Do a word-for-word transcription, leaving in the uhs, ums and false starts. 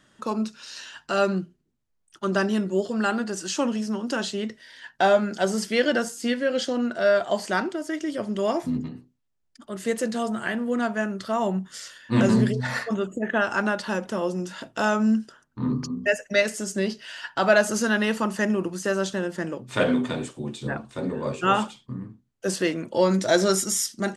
kommt ähm, und dann hier in Bochum landet, das ist schon ein Riesenunterschied. Ähm, also es wäre, das Ziel wäre schon äh, aufs Land tatsächlich, auf dem Dorf. Mhm. Und vierzehntausend Einwohner wären ein Traum. Also wir reden Mhm. von so circa anderthalbtausend. Ähm, Mhm. mehr, ist- mehr ist es nicht. Aber das ist in der Nähe von Venlo. Du bist sehr, sehr schnell in Venlo. Venlo kenne ich gut, ja. Ja. Venlo war ich Ja, oft. Mhm. deswegen. Und also es ist, man